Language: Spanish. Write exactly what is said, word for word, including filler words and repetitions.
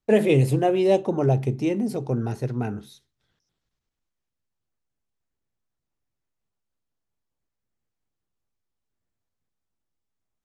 ¿Prefieres una vida como la que tienes o con más hermanos?